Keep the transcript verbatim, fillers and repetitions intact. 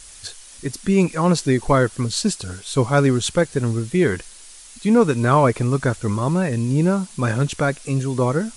It's being honestly acquired from a sister, so highly respected and revered. Do you know that now I can look after Mama and Nina, my hunchback angel daughter?